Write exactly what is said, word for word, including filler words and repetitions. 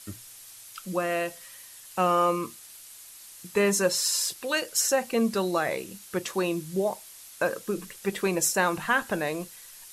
where um, there's a split second delay between what uh, between a sound happening